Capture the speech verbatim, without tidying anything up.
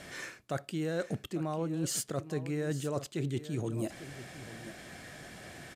tak je optimální strategie dělat těch dětí hodně.